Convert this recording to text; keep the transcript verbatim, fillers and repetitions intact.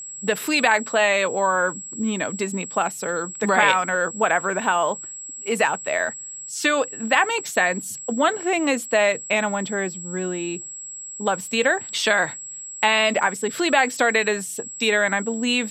the Fleabag play or, you know, Disney Plus or The Crown right. or whatever the hell is out there. So that makes sense. One thing is that Anna Wintour is really loves theater. Sure. And obviously Fleabag started as theater, and I believe